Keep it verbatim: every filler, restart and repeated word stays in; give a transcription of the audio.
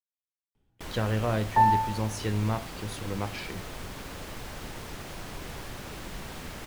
Carrera est une des plus anciennes marques sur le marché.